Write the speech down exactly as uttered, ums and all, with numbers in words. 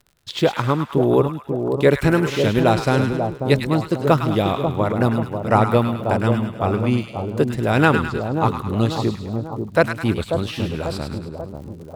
چھِ اہم طور کیرتھنم شٲمِل آسان، یتھ منٛز تہٕ کانٛہہ یا ورنم، راگم، تنم، پلوی تہٕ تھِلانہ منٛز اکھ منٲسِب ترتیٖبس منٛز شٲمِل آسان۔